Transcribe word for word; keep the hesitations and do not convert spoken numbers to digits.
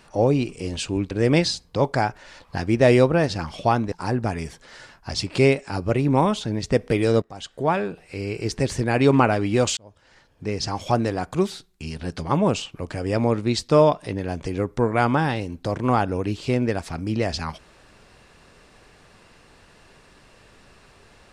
Hoy, en su último mes, toca la vida y obra de San Juan de Álvarez. Así que abrimos en este periodo pascual eh, este escenario maravilloso de San Juan de la Cruz y retomamos lo que habíamos visto en el anterior programa en torno al origen de la familia de San Juan.